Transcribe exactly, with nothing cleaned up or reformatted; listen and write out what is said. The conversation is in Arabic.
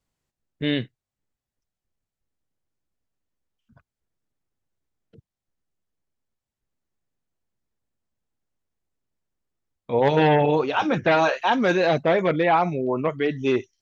امم. اوه يا عم انت، يا عم ده- هتهايبر ليه يا عم ونروح بعيد ليه؟